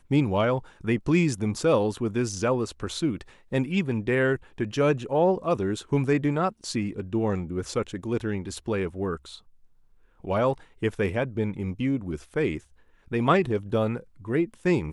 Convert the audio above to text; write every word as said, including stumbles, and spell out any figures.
Meanwhile, they please themselves with this zealous pursuit, and even dare to judge all others whom they do not see adorned with such a glittering display of works. While, if they had been imbued with faith, they might have done great things